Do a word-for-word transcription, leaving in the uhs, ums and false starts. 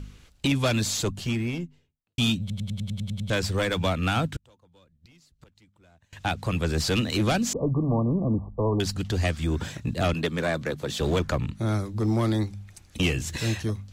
Ivan Sokiri. He does right about now to talk about this particular uh, conversation. Ivan, uh, good morning, and it's always good to have you on the Miraya Breakfast Show. Welcome. Uh, good morning. Yes. Thank you.